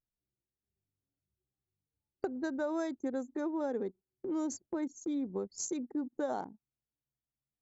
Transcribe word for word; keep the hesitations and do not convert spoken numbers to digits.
Тогда давайте разговаривать. Ну, спасибо, всегда.